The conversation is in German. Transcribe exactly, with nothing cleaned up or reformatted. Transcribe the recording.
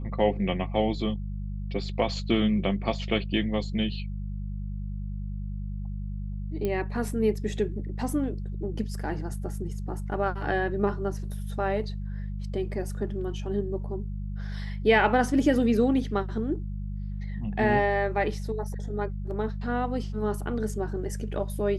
Sachen kaufen, dann nach Hause, das basteln, dann passt vielleicht irgendwas nicht. Ja, passen jetzt bestimmt. Passen gibt's gar nicht, was das nichts passt. Aber äh, wir machen das zu zweit. Ich denke, das könnte man schon hinbekommen. Ja, aber das will ich ja sowieso nicht machen, Mhm. äh, weil ich sowas ja schon mal gemacht habe. Ich will was anderes machen. Es gibt auch solche